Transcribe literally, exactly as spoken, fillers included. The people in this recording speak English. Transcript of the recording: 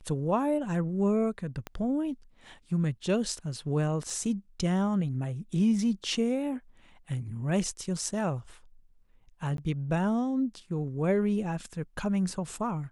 So while I work at the point, you may just as well sit down in my easy chair and rest yourself. I'll be bound you're weary after coming so far.